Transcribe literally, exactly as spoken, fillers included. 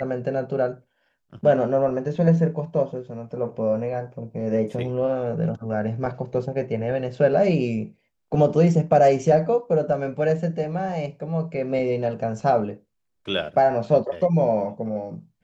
completamente natural. Ujú. Bueno, normalmente suele ser costoso, eso no te lo puedo negar, porque de hecho es Sí, uno de los lugares más costosos que tiene Venezuela y, como tú dices, paradisiaco, pero también por ese tema es como que medio inalcanzable claro. para nosotros Ok. como, como